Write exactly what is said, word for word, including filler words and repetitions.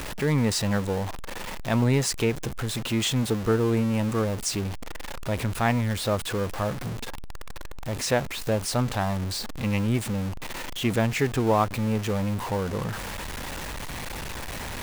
During this interval, Emily escaped the persecutions of Bertolini and Verezzi by confining herself to her apartment, except that sometimes, in an evening, she ventured to walk in the adjoining corridor.